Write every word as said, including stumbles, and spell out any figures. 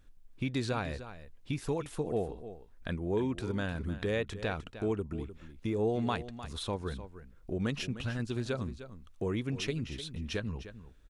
He desired, he thought for all, and woe to the man who dared to doubt audibly the all-might of the sovereign, or mention plans of his own, or even changes in general.